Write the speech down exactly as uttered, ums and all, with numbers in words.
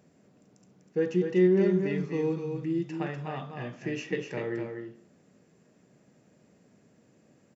Vegetarian Bee Hoon Bee Tai Mak and Fish Head Curry